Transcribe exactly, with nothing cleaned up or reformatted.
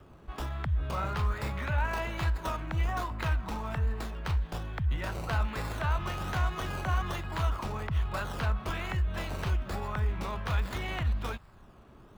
Порой играет во мне алкоголь. Я самый-самый-самый-самый плохой, позабытый судьбой. Но поверь, только